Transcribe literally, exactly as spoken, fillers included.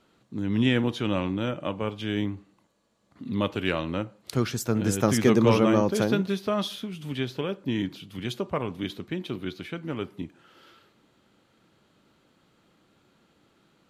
mniej emocjonalne, a bardziej materialne. To już jest ten dystans, kiedy dokonań. Możemy ocenić? To jest ten dystans już dwudziestoletni, dwudziestoparo, dwudziestopięcio, dwudziestosiedmioletni.